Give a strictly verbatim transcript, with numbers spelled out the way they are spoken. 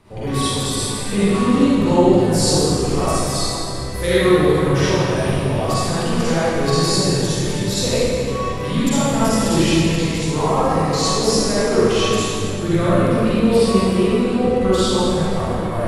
including gold and silver deposits. Favorable commercial and banking laws tend to attract business and industry to the state. The Utah Constitution contains broad and explicit declarations regarding the people's inalienable personal and